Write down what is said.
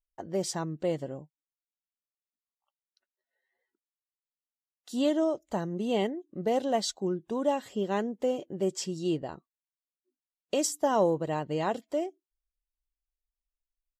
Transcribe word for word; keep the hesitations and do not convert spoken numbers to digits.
de San Pedro. Quiero también ver la escultura gigante de Chillida. Esta obra de arte